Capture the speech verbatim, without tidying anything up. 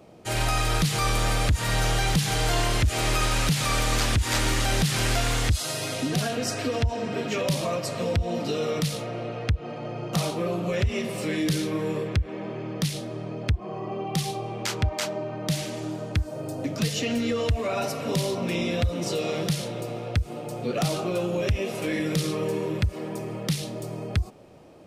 Night is cold, but your heart's colder. I will wait for you. The glitch in your eyes pulled me under, but I will wait for you.